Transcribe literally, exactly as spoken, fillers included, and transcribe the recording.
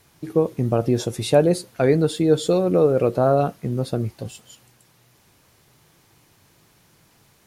En partidos oficiales, habiendo sido sólo derrotada en dos amistosos.